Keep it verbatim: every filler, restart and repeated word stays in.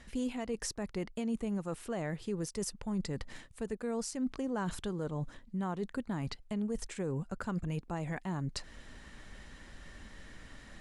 If he had expected anything of a flare, he was disappointed, for the girl simply laughed a little, nodded good night, and withdrew, accompanied by her aunt.